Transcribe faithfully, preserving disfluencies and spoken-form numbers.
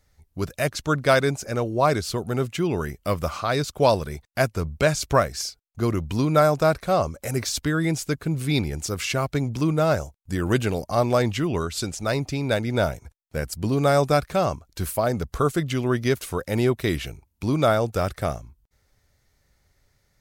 With expert guidance and a wide assortment of jewelry of the highest quality at the best price. Go to Blue Nile dot com and experience the convenience of shopping Blue Nile, the original online jeweler since nineteen ninety-nine. That's Blue Nile dot com to find the perfect jewelry gift for any occasion. Blue Nile dot com.